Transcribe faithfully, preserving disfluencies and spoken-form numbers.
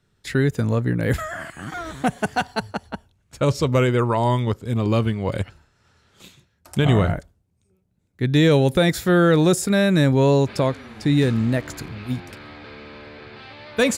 truth and love your neighbor. Tell somebody they're wrong with in a loving way. Anyway. Right. Good deal. Well, thanks for listening, and we'll talk to you next week. Thanks.